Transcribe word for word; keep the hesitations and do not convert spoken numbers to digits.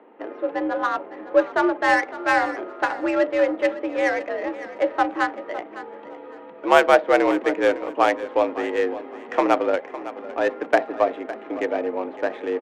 within the lab with some of their experiments that we were doing just a year ago is fantastic. My advice to anyone thinking of applying to Swansea is come and have a look. It's the best advice you can give anyone, especially